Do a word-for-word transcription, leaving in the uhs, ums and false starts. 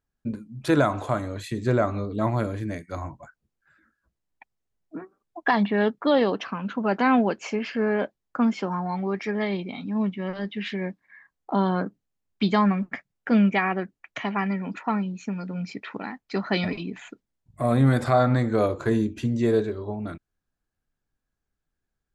这两款游戏，这两个两款游戏哪个好玩？我感觉各有长处吧，但是我其实更喜欢《王国之泪》一点，因为我觉得就是，呃，比较能更加的开发那种创意性的东西出来，就很有意思。哦，因为它那个可以拼接的这个功能。